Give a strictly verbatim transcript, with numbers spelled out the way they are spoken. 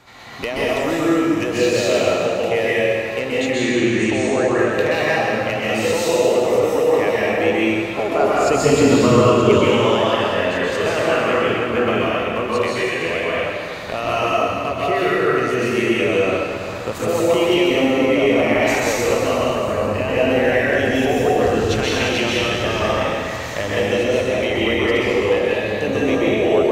Down through this uh, bulkhead into the forward cabin, and the sole of the forward cabin maybe about six inches above the keel line. There's not very good by most standards anyway. Uh, up here is the uh, the fourth keel, the mast goes up down there, and then forward is the Chinese jump, and then that can be raised a little bit. Then there'll be more